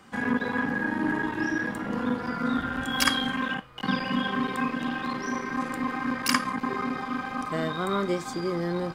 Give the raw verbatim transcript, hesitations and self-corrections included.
T'as vraiment décidé de me